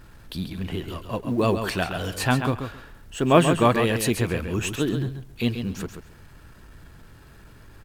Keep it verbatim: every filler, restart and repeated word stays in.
Givenheder og uafklarede tanker, som også godt af og til kan være modstridende, enten for